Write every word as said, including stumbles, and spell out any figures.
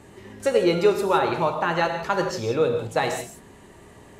这个研究出来以后，大家他的结论不再